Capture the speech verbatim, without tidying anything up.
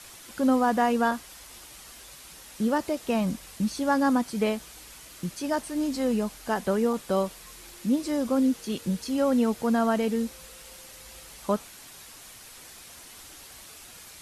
服の話題は、岩手県西和賀町でいちがつにじゅうよっか土曜とにじゅうごにち日曜に行われる